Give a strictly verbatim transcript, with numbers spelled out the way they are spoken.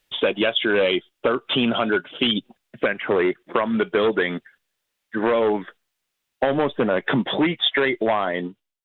said yesterday, thirteen hundred feet essentially from the building, drove almost in a complete straight line